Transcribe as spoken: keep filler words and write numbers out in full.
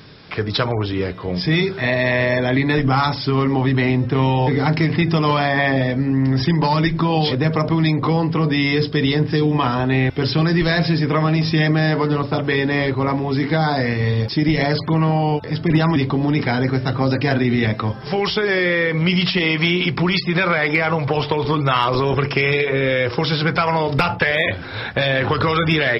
che diciamo così, ecco. Sì, è la linea di basso, il movimento, anche il titolo è mh, simbolico ed è proprio un incontro di esperienze umane, persone diverse si trovano insieme, vogliono star bene con la musica e ci riescono e speriamo di comunicare questa cosa che arrivi, ecco. Forse mi dicevi i puristi del reggae hanno un po' storto il naso perché eh, forse aspettavano da te eh, qualcosa di reggae.